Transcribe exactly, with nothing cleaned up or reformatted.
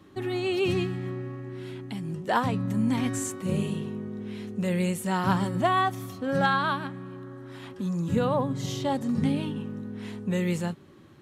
And died the next day. There is other fly in your Chardonnay. There is a